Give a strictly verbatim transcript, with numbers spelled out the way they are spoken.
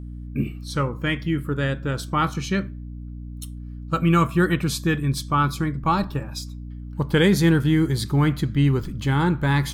So thank you for that uh, sponsorship. Let me know if you're interested in sponsoring the podcast. Well, today's interview is going to be with John Baxter.